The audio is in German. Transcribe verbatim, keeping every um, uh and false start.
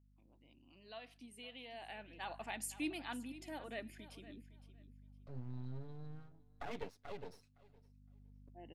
Läuft die Serie ähm, auf einem Streaming-Anbieter oder im Free-T V? Beides, beides. Beides.